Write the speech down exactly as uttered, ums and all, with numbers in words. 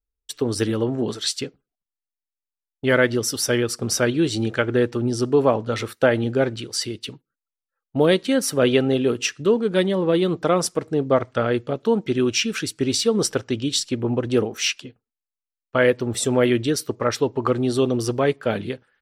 в зрелом возрасте. Я родился в Советском Союзе, никогда этого не забывал, даже втайне гордился этим. Мой отец, военный летчик, долго гонял военно-транспортные борта и потом, переучившись, пересел на стратегические бомбардировщики. Поэтому все мое детство прошло по гарнизонам Забайкалья,